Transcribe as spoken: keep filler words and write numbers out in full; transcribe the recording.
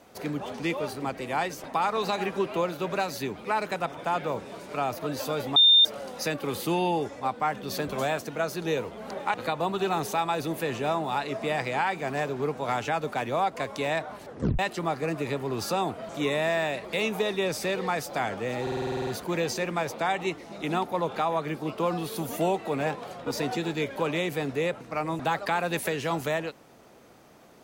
Que multiplica os materiais para os agricultores do Brasil. Claro que adaptado para as condições mais centro-sul, uma parte do centro-oeste brasileiro. Acabamos de lançar mais um feijão, a I P R Águia, né, do grupo Rajado Carioca, que é uma grande revolução, que é envelhecer mais tarde, é escurecer mais tarde e não colocar o agricultor no sufoco, né, no sentido de colher e vender para não dar cara de feijão velho.